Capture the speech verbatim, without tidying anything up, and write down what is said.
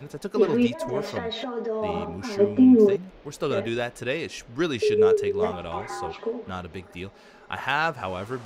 I took a little detour from the Mushroom thing. We're still going to do that today. It sh really should not take long at all, so not a big deal. I have, however,